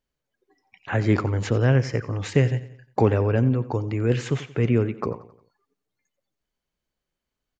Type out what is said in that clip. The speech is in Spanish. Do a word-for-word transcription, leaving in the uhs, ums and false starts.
Allí comenzó a darse a conocer colaborando con diversos periódicos.